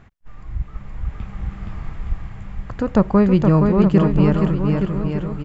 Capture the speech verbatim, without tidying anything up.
кто такой видеоблогер вер